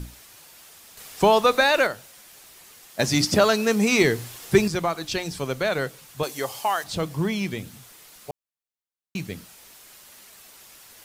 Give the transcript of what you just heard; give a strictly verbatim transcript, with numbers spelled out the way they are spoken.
For the better. As he's telling them here, things are about to change for the better, but your hearts are grieving. Grieving.